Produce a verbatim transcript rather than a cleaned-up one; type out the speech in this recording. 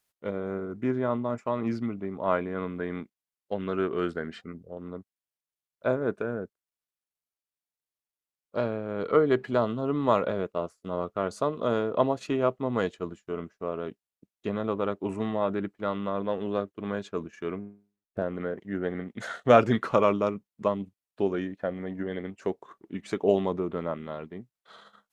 Eee, bir yandan şu an İzmir'deyim, aile yanındayım. Onları özlemişim. Onla Evet, evet. Eee, öyle planlarım var, evet, aslına bakarsan. Eee, ama şey yapmamaya çalışıyorum şu ara, genel olarak uzun vadeli planlardan uzak durmaya çalışıyorum. Kendime güvenimin verdiğim kararlardan dolayı kendime güvenimin çok yüksek olmadığı dönemlerdeyim.